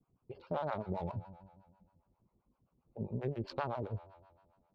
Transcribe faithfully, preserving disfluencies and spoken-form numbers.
มีค่าเหรอ? ผมไม่มีค่าเลย